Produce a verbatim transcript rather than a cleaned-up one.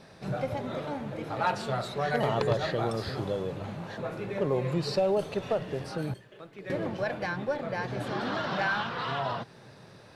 La Lazio è una squadra che... Ah, la faccia conosciuta quella. Quello l'ho vista da qualche parte, insomma. Non guardate, guardate, sono guardate.